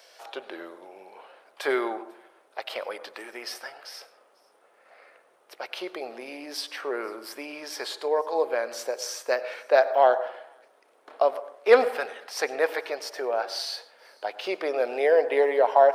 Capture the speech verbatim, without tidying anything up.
to do, to I can't wait to do these things. It's by keeping these truths, these historical events that, that, that are of infinite significance to us, by keeping them near and dear to your heart,